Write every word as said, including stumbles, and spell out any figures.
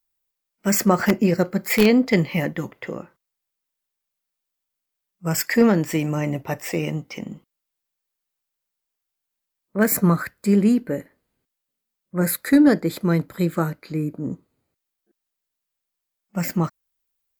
Was machen Ihre Patienten, Herr Doktor? Was kümmern Sie meine Patientin? Was macht die Liebe? Was kümmert dich mein Privatleben? Was macht